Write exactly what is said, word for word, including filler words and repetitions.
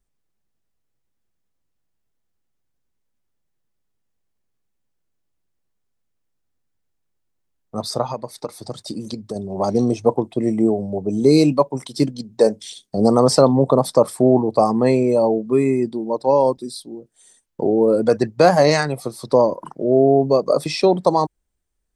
انا بصراحه بفطر فطار تقيل جدا، وبعدين مش باكل طول اليوم، وبالليل باكل كتير جدا. يعني انا مثلا ممكن افطر فول وطعميه وبيض وبطاطس و... وبدبها يعني في الفطار، وببقى في الشغل طبعا.